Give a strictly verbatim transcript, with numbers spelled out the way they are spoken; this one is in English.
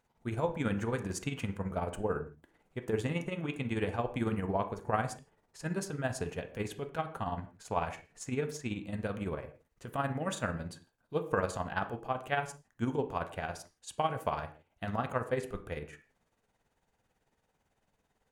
We hope you enjoyed this teaching from God's Word. If there's anything we can do to help you in your walk with Christ, send us a message at facebook.com slash CFCNWA. To find more sermons, look for us on Apple Podcasts, Google Podcasts, Spotify, and like our Facebook page.